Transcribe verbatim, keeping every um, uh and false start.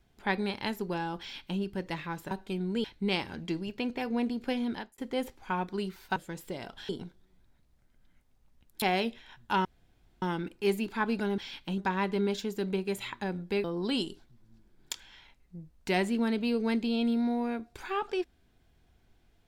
pregnant as well, and he put the house up in lease. Now, do we think that Wendy put him up to this? Probably for sale. Okay, um, um, is he probably gonna and he buy the Mitchells the biggest, a big lead? Does he want to be with Wendy anymore? Probably